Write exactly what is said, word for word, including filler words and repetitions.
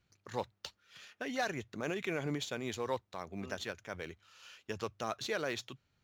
rotta. Ja järjettömän. En ole ikinä nähnyt missään niin iso rottaan kuin mitä sieltä käveli. Ja tota, siellä istui